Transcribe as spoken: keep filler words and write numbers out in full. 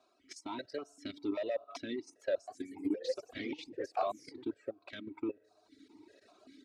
Scientists have developed taste testing in which the patient responds to different chemical